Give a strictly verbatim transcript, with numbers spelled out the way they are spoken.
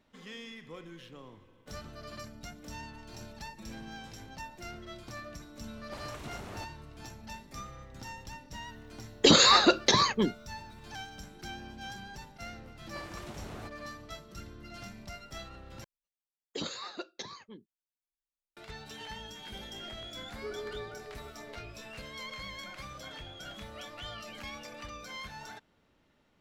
Ayez bonnes gens.